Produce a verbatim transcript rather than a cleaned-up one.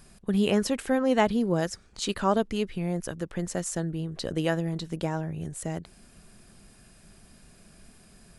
When he answered firmly that he was, she called up the appearance of the Princess Sunbeam to the other end of the gallery and said,